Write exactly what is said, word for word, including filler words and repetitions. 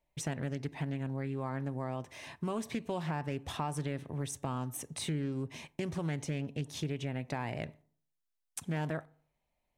really depending on where you are in the world. Most people have a positive response to implementing a ketogenic diet. Now, there